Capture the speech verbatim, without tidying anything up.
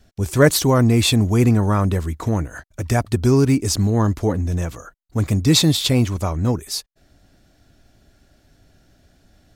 With threats to our nation waiting around every corner, adaptability is more important than ever. When conditions change without notice,